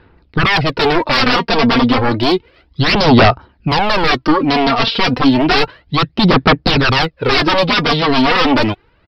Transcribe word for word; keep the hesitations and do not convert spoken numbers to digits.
ಪುರೋಹಿತನು ಆ ರೈತನ ಬಳಿಗೆ ಹೋಗಿ, ಏನಯ್ಯ, ನನ್ನ ಮಾತು ನಿನ್ನ ಅಶ್ರದ್ಧೆಯಿಂದ ಎತ್ತಿಗೆ ಪಟ್ಟಿದರೆ ರಾಜನಿಗೆ ಬೈಯುವೆಯೋ ಎಂದನು.